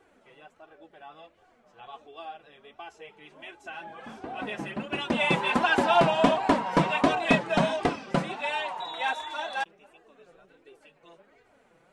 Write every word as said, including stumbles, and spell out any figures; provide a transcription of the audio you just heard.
que ya está recuperado, se la va a jugar eh, de pase Chris Merchant, gracias, el número diez, está solo, sigue corriendo, sigue y hasta la veinticinco desde la treinta y cinco.